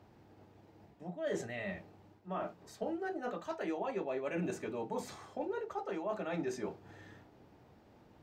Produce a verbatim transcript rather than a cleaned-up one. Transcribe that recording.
僕はですね、まあそんなになんか肩弱い弱い言われるんですけど、僕そんなに肩弱くないんですよ。